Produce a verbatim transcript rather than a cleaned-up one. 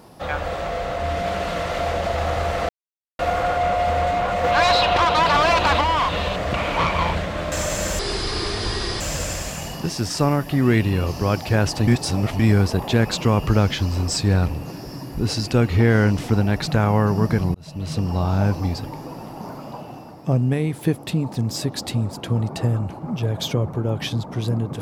This is Sonarchy Radio, broadcasting beats and videos at Jack Straw Productions in Seattle. This is Doug Hare, and for the next hour, we're going to listen to some live music. On May fifteenth and sixteenth, twenty ten, Jack Straw Productions presented the